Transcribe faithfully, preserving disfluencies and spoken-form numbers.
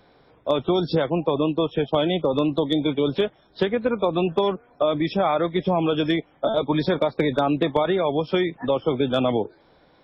চলছে, এখন তদন্ত শেষ হয়নি, তদন্ত কিন্তু চলছে। সেক্ষেত্রে তদন্তর বিষয়ে আরো কিছু আমরা যদি পুলিশের কাছ থেকে জানতে পারি অবশ্যই দর্শকদের জানাবো।